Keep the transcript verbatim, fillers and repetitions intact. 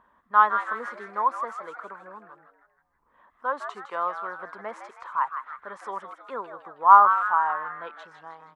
Neither Felicity nor Cecily could have worn them. Those two girls were of a domestic type that assorted ill with the wildfire in nature's vein.